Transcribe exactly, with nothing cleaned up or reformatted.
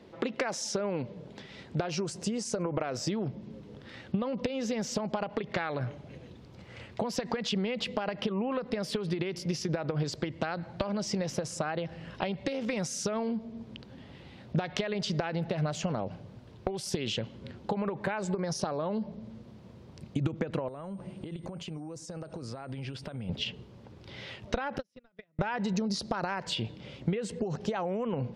aplicação da justiça no Brasil não tem isenção para aplicá-la. Consequentemente, para que Lula tenha seus direitos de cidadão respeitados, torna-se necessária a intervenção daquela entidade internacional. Ou seja, como no caso do Mensalão e do Petrolão, ele continua sendo acusado injustamente. Trata-se, na verdade, de um disparate, mesmo porque a ONU